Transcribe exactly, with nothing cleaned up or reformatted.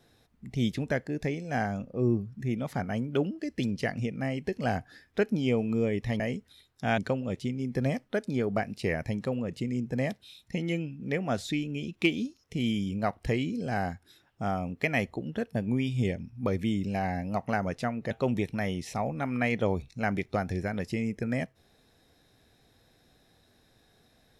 thì chúng ta cứ thấy là ừ thì nó phản ánh đúng cái tình trạng hiện nay, tức là rất nhiều người thành ấy à, công ở trên internet, rất nhiều bạn trẻ thành công ở trên internet. Thế nhưng nếu mà suy nghĩ kỹ thì Ngọc thấy là à, cái này cũng rất là nguy hiểm, bởi vì là Ngọc làm ở trong cái công việc này sáu năm nay rồi, làm việc toàn thời gian ở trên internet.